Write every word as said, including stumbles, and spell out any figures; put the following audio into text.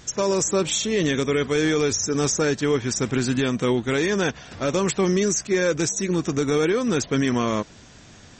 Стало сообщение, которое появилось на сайте Офиса президента Украины, о том, что в Минске достигнута договоренность, помимо